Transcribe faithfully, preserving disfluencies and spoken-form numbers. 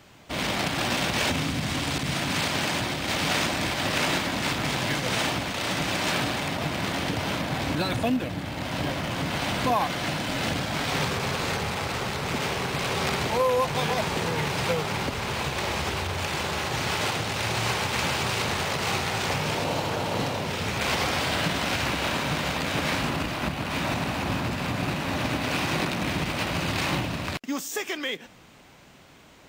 Is that a thunder? Yeah. Fuck. Oh, oh, oh, oh. You sicken me!